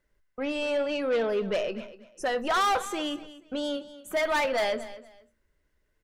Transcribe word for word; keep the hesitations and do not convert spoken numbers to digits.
really, really big. So if y'all see me sit like this,